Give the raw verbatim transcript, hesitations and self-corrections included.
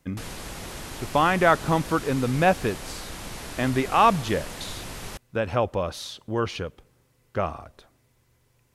to find our comfort in the methods and the objects that help us worship God.